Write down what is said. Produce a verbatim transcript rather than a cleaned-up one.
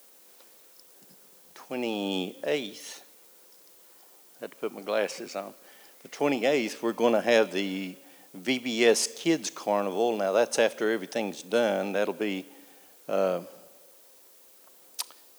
twenty-eighth, I had to put my glasses on. The twenty-eighth, we're going to have the V B S Kids Carnival. Now, that's after everything's done. That'll be uh,